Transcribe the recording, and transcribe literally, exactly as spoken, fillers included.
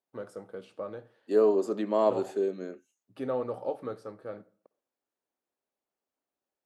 Aufmerksamkeitsspanne. Jo, so die Noch Marvel-Filme. genau, noch Aufmerksamkeit